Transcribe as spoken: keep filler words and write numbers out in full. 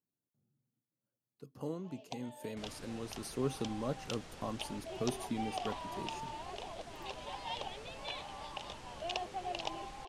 The poem became famous and was the source of much of Thomson's posthumous reputation.